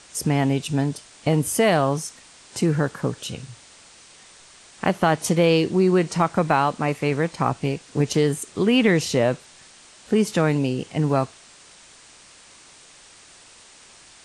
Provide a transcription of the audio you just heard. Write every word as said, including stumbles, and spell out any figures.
management, and sales to her coaching. I thought today we would talk about my favorite topic, which is leadership. Please join me and welcome.